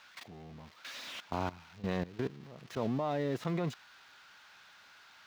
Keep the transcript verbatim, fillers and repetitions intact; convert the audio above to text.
고 막 아 예. 그 뭐 저 엄마의 성경